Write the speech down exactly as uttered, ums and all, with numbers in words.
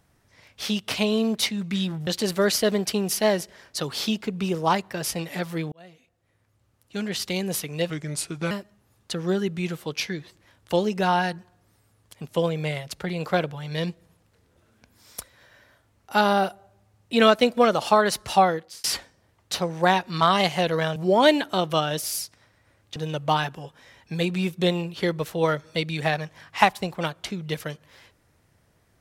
He came to be, just as verse seventeen says, so he could be like us in every way. You understand the significance of that? It's a really beautiful truth. Fully God and fully man. It's pretty incredible, amen? Uh, you know, I think one of the hardest parts to wrap my head around, one of us in the Bible, maybe you've been here before, maybe you haven't. I have to think we're not too different.